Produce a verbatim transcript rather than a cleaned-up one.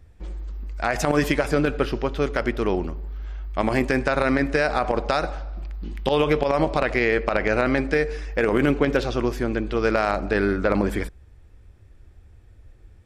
a esta modificación del presupuesto del capítulo uno. Vamos a intentar realmente aportar todo lo que podamos para que, para que realmente el Gobierno encuentre esa solución dentro de la, de, de la modificación.